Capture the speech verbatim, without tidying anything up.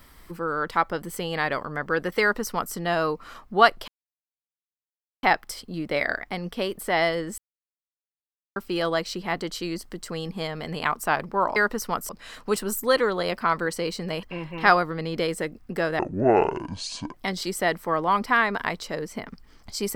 over top of the scene, I don't remember. The therapist wants to know what kept you there. And Kate says her feel like she had to choose between him and the outside world. The therapist wants, which was literally a conversation they, mm-hmm. however many days ago that was. And she said, for a long time, I chose him. She said,